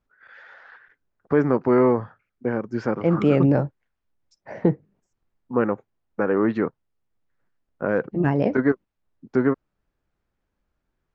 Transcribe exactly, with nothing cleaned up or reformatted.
pues no puedo dejar de usarlo. Entiendo. Bueno, dale, voy yo. A ver, Vale. ¿tú qué, tú qué